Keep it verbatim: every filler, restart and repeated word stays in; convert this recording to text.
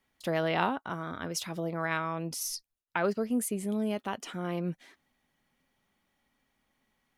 Australia. Uh, I was traveling around. I was working seasonally at that time.